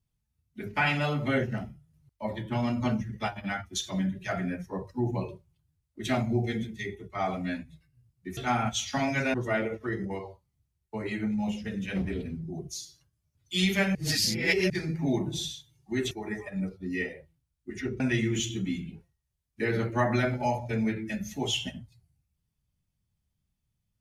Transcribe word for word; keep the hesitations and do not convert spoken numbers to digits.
The final version of the Town and Country Planning Act is coming to Cabinet for approval, which I'm hoping to take to Parliament. It's uh, stronger than provide a framework for even more stringent building codes. Even existing codes, which for the end of the year, which would they used to be, there's a problem often with enforcement.